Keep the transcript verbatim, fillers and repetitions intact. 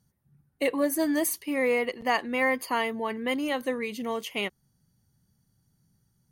It was in this period that Maritime won many of the regional championships.